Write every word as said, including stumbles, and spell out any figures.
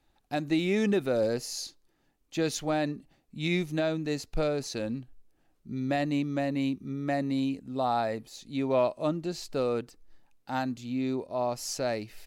And the universe just went, you've known this person many, many, many lives. You are understood and you are safe.